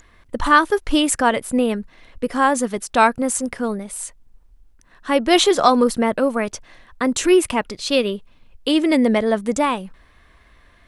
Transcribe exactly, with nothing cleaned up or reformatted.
The path of peace got its name because of its darkness and coolness. How bushes almost met over it, and trees kept it shady, even in the middle of the day.